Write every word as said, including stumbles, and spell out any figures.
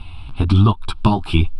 It looked bulky,